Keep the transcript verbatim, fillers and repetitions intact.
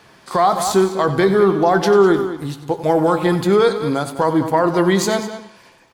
Crops are bigger, larger, you put more work into it, and that's probably part of the reason.